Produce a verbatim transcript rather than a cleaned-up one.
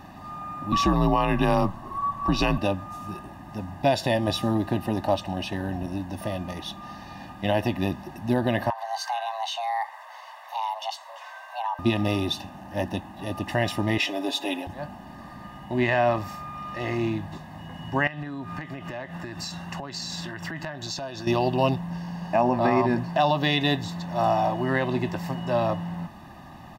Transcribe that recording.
We certainly wanted to present the, the best atmosphere we could for the customers here and the, the fan base. You know, I think that they're going to come to the stadium this year and just, you know, be amazed at the at the transformation of this stadium. Yeah. We have a brand new picnic deck that's twice or three times the size of the old one. Elevated. Um, elevated. Uh, we were able to get the the